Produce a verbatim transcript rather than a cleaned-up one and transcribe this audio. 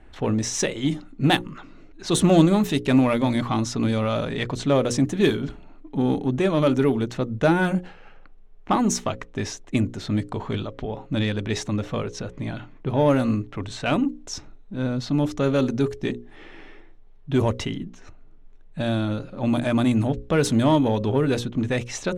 form i sig. Men så småningom fick jag några gånger chansen att göra Ekots lördagsintervju. Och, och det var väldigt roligt för att där fanns faktiskt inte så mycket att skylla på när det gäller bristande förutsättningar. Du har en producent eh, som ofta är väldigt duktig. Du har tid. Eh, om är man inhoppare som jag var, då har du dessutom lite extra